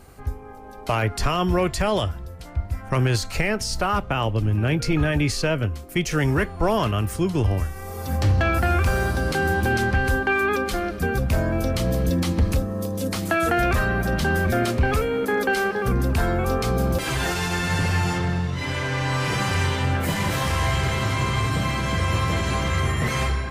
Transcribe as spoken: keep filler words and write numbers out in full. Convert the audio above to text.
by Tom Rotella from his Can't Stop album in nineteen ninety-seven, featuring Rick Braun on flugelhorn.